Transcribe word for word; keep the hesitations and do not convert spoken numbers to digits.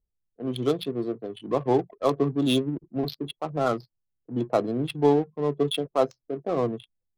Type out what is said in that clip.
um gigante representante do barroco, é autor do livro Música de Parnaso, publicado em Lisboa quando o autor tinha quase setenta anos.